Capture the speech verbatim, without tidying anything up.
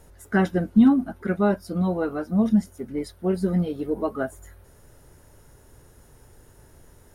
С каждым днем открываются новые возможности для использования его богатств.